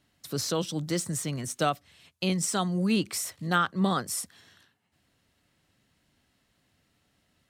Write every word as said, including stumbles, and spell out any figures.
for social distancing and stuff in some weeks, not months.